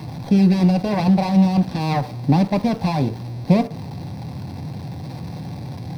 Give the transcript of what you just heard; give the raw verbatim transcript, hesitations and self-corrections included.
ทีวีในไต้หวันรายงานข่าวในประเทศไทยเท็จ